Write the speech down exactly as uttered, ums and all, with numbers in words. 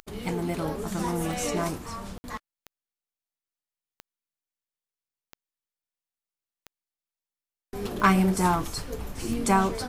in the middle of a moonless night. I am doubt, doubt